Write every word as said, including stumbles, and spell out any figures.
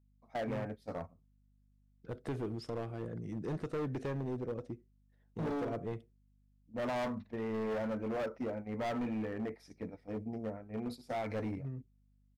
حاجة يعني بصراحة. اتفق بصراحة. يعني انت طيب بتعمل ايه دلوقتي؟ يعني بتلعب ايه؟ بلعب آه، انا دلوقتي يعني بعمل ميكس كده فاهمني، يعني نص ساعة جري يعني. مم.